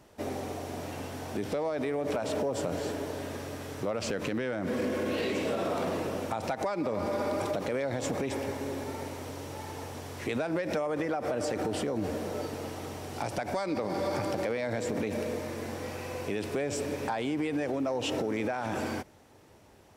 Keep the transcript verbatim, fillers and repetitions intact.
Y usted va a decir otras cosas. Gloria al Señor. ¿Quién vive? ¿Hasta cuándo? Hasta que venga Jesucristo. Finalmente va a venir la persecución. ¿Hasta cuándo? Hasta que venga Jesucristo. Y después ahí viene una oscuridad.